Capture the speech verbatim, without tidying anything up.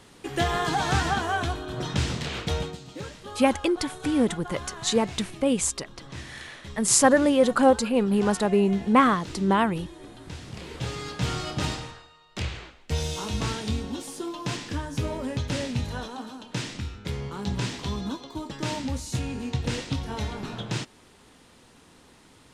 She had interfered with it, she had defaced it, and suddenly it occurred to him he must have been mad to marry.